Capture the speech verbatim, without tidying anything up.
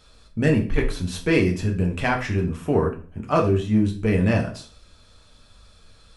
Many picks and spades had been captured in the fort, and others used bayonets.